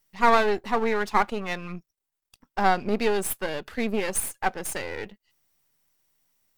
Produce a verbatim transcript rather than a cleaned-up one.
how I how we were talking in uh, maybe it was the previous episode.